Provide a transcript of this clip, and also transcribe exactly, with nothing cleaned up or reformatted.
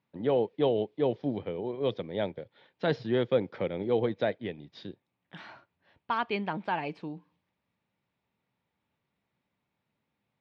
又又又复合又又怎么样的，在十月份可能又会再演一次。八点档再来一出。